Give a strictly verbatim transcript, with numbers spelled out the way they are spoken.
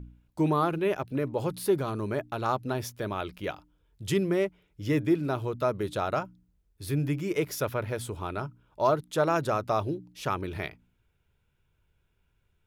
कुमार ने अपने बहुत से गानों में अलापना इस्तेमाल किया, जिनमें ये दिल न होता बेचारा, ज़िंदगी एक सफ़र है सुहाना और चला जाता हूँ शामिल हैं।